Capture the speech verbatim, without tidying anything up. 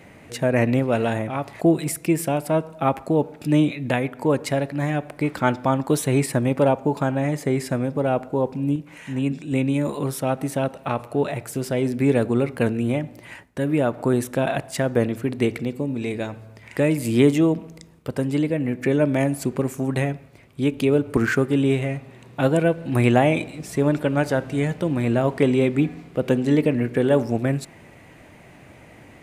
अच्छा रहने वाला है। आपको इसके साथ साथ आपको अपने डाइट को अच्छा रखना है, आपके खान पान को सही समय पर आपको खाना है, सही समय पर आपको अपनी नींद लेनी है और साथ ही साथ आपको एक्सरसाइज भी रेगुलर करनी है, तभी आपको इसका अच्छा बेनिफिट देखने को मिलेगा। गाइस, ये जो पतंजलि का न्यूट्रेला मैन सुपर फूड है ये केवल पुरुषों के लिए है। अगर आप महिलाएं सेवन करना चाहती है तो महिलाओं के लिए भी पतंजलि का न्यूट्रेला वुमेन